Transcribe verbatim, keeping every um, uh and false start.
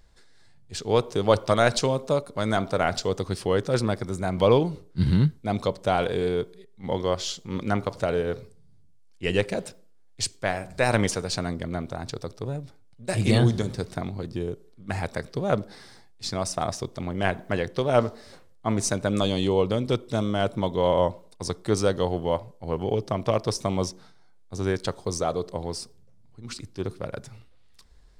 És ott vagy tanácsoltak, vagy nem tanácsoltak, hogy folytasd, mert ez nem való. Uh-huh. Nem kaptál ö, magas, nem kaptál ö, jegyeket, és per, természetesen engem nem tanácsoltak tovább. De igen. Én úgy döntöttem, hogy mehetek tovább, és én azt választottam, hogy mehet, megyek tovább, amit szerintem nagyon jól döntöttem, mert maga az a közeg, ahova, ahol voltam, tartoztam, az, az azért csak hozzáadott ahhoz, hogy most itt ülök veled.